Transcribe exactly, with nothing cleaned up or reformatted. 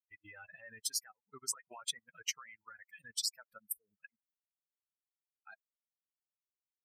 idea, and it just got, it was like watching a train wreck, and it just kept unfolding. I,